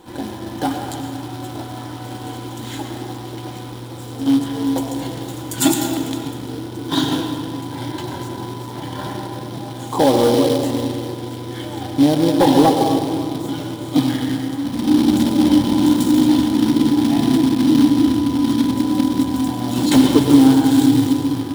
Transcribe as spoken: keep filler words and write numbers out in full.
Ganda. Color white. Meron ito black. Sa likod niya